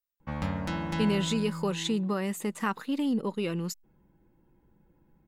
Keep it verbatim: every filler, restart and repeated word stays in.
انرژی خورشید باعث تبخیر این اقیانوس